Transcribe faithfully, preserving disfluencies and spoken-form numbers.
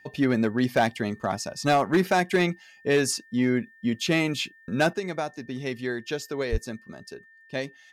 help you in the refactoring process. Now, refactoring is you you change nothing about the behavior, just the way it's implemented. Okay.